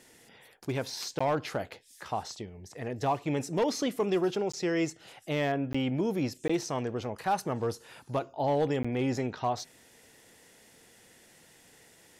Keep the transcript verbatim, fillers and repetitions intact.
We have Star Trek costumes, and it documents mostly from the original series and the movies based on the original cast members, but all the amazing costumes.